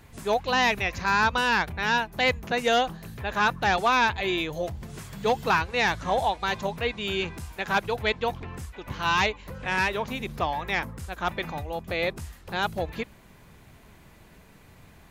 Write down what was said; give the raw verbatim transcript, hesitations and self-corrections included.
ยกแรกเนี่ยช้ามากนะเต้นซะเยอะนะครับแต่ว่าไอ้หกยกหลังเนี่ยเขาออกมาชกได้ดีนะครับยกเว้นยกสุดท้ายนะฮะยกที่สิบสองเนี่ยนะครับเป็นของโลเปสนะผมคิด